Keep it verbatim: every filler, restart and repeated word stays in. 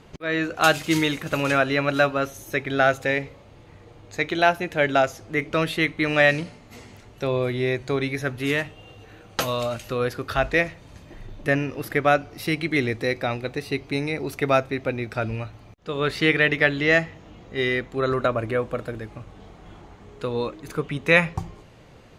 Guys आज की मील ख़त्म होने वाली है, मतलब बस सेकंड लास्ट है, सेकंड लास्ट नहीं थर्ड लास्ट। देखता हूँ शेक पीऊँगा या नहीं। तो ये तोरी की सब्ज़ी है और तो इसको खाते हैं, देन उसके बाद शेक ही पी लेते हैं। काम करते शेक पियेंगे, उसके बाद फिर पनीर खा लूँगा। तो शेक रेडी कर लिया है, ये पूरा लोटा भर गया ऊपर तक देखो। तो इसको पीते हैं